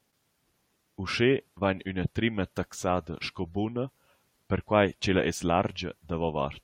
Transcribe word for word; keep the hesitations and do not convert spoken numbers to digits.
Uschè vain üna trimma taxada sco buna perquai ch'ella es largia davovart.